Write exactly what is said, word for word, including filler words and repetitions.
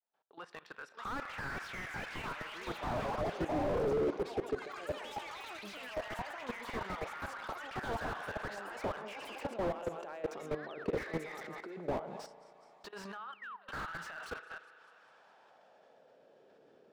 listening to this podcast, you're a lot of diets on the market are not good ones. Does not mean the concepts of